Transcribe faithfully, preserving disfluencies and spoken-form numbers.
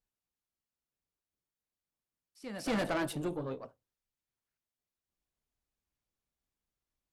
现在现在当然全中国都有了。